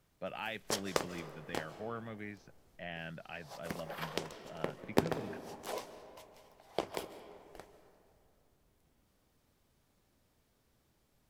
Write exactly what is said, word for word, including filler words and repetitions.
but I fully believe that they are horror movies, and I I love them both uh, because of that.